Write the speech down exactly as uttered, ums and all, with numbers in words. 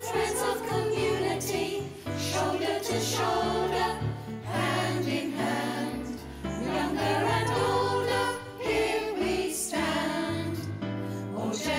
Friends of community, shoulder to shoulder, hand in hand, younger and older, here we stand. Oh,